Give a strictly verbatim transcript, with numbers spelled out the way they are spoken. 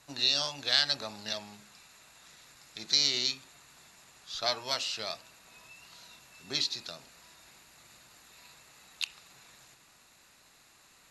ज्ञेयं ज्ञानगम्यम इति सर्वस्य विस्तृतम।